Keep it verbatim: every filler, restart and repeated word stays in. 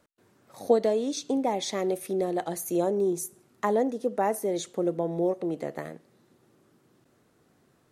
خداییش این در شأن فینال آسیا نیست. الان دیگه باید زرش پلو با مرغ میدادن.